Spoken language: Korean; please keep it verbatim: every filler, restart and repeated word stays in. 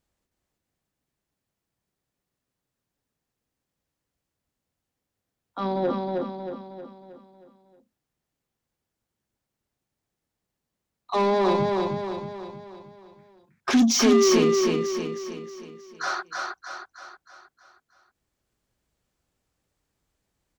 어, 어, 그치.